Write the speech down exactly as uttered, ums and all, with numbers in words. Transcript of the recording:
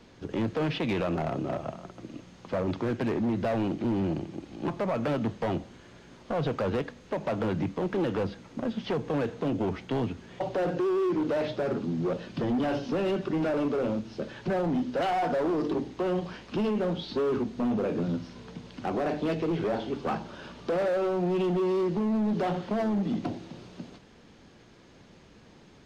Então eu cheguei lá na, na falando com ele, para ele me dar um, um, uma propaganda do pão. Ah, seu Casé, que propaganda de pão, que negócio. Mas o seu pão é tão gostoso. O padeiro desta rua, tenha sempre na lembrança, não me traga outro pão que não seja o pão Bragança. Agora aqui é aqueles versos de Flávio. Pão inimigo da fome,